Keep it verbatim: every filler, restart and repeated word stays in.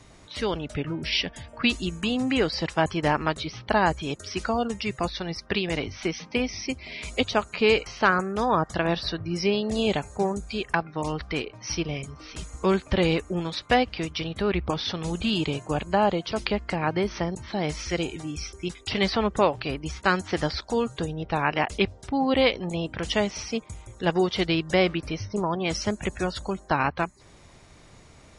peluche. Qui i bimbi, osservati da magistrati e psicologi, possono esprimere se stessi e ciò che sanno attraverso disegni, racconti, a volte silenzi. Oltre uno specchio, i genitori possono udire e guardare ciò che accade senza essere visti. Ce ne sono poche distanze d'ascolto in Italia, eppure nei processi la voce dei baby testimoni è sempre più ascoltata.